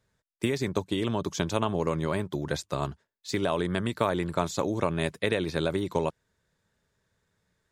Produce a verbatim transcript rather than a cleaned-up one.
Tiesin toki ilmoituksen sanamuodon jo entuudestaan, sillä olimme Mikaelin kanssa uhranneet edellisellä viikolla